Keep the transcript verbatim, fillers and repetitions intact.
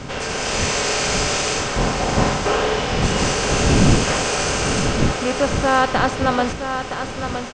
Dito sa taas naman, sa taas naman.